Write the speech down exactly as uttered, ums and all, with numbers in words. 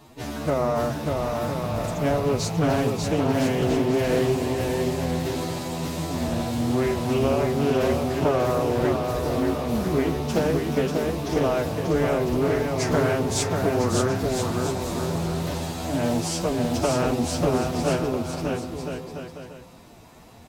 That was nineteen eighty-eight, and we've loved the car. We, we take it like we're a transporter, and sometimes, sometimes,